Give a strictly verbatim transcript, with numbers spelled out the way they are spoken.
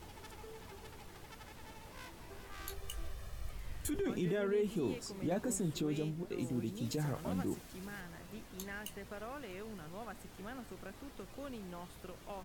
Tudun Idare Hills ya kasance wajen buɗe ido da ke jihar Ondo.